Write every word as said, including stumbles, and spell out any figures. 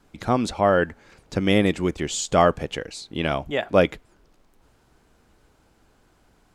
becomes hard to manage with your star pitchers, you know? Yeah. Like,